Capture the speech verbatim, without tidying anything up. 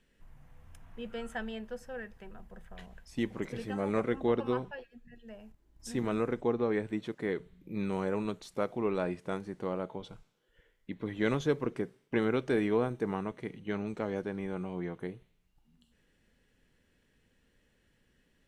Mi pensamiento sobre el tema, por favor. Sí, porque si Explícame mal no un poco más recuerdo, para yo entender. si mal Ujú. no recuerdo, habías dicho que no era un obstáculo la distancia y toda la cosa. Y pues yo no sé, porque primero te digo de antemano que yo nunca había tenido novio, ¿ok?